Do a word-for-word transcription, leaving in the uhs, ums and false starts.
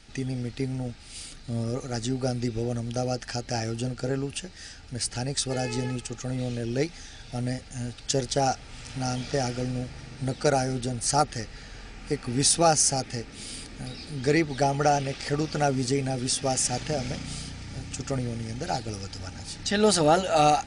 તેની મિટિંગનું રાજીવ ગાંધી ભવન અમદાવાદ ખાતે આયોજન કરેલું છે અને સ્થાનિક સ્વરાજ્યની ચૂંટણીઓને લઈ અને ચર્ચાના અંતે આગળનું નક્કર આયોજન સાથે એક વિશ્વાસ સાથે ગરીબ ગામડા અને ખેડૂતના વિજયના વિશ્વાસ સાથે અમે ચૂંટણીઓની અંદર આગળ વધવાના છે. છેલ્લો સવાલ,